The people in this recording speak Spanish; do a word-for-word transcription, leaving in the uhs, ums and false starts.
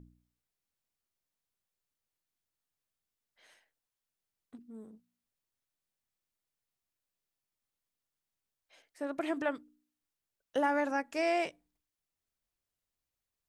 Ujú. O sea, por ejemplo, la verdad que